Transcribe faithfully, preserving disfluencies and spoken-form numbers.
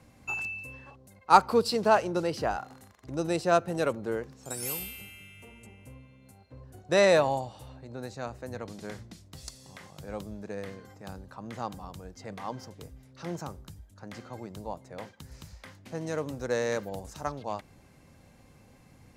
Aku Cinta Indonesia. 인도네시아 팬 여러분들 사랑해요. 네, 어, 인도네시아 팬 여러분들 어, 여러분들에 대한 감사한 마음을 제 마음속에 항상 간직하고 있는 것 같아요. 팬 여러분들의 뭐 사랑과